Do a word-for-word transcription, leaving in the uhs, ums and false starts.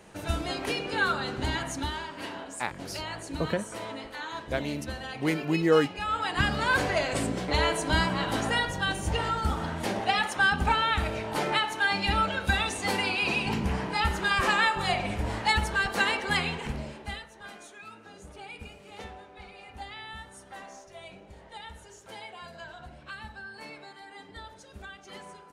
Acts. Okay. That means when when you're going, I love this. That's my house. That's my school. That's my park. That's my university. That's my highway. That's my bike lane. That's my troopers taking care of me. That's my state. That's the state I love. I believe in it enough to participate.